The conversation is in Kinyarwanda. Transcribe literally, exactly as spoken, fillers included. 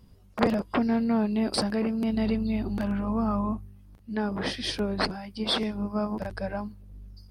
kubera ko na none usanga rimwe na rimwe umusaruro wawo nta bushishozi buhagije buba bugaragaramo